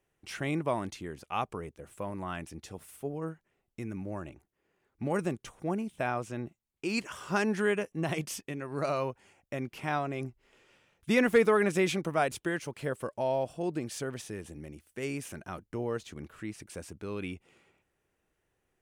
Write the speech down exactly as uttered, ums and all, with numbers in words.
Trained volunteers operate their phone lines until four in the morning, more than twenty thousand eight hundred nights in a row and counting. The Interfaith Organization provides spiritual care for all, holding services in many faiths and outdoors to increase accessibility.